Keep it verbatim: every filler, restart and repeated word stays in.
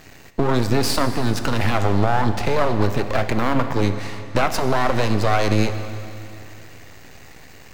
Or is this something that's going to have a long tail with it economically? That's a lot of anxiety